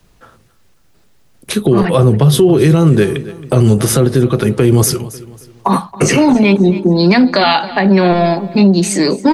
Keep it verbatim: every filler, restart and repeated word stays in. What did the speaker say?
結構、はい。あの、場所を選んで、あの、出されてる方いっぱいいますよ。あ、そうなんですね。なんか、あの、変です。